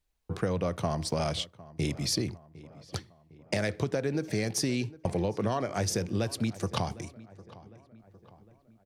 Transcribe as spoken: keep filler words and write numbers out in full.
Prel.com slash ABC. And I put that in the fancy envelope, and on it I said, let's meet for coffee.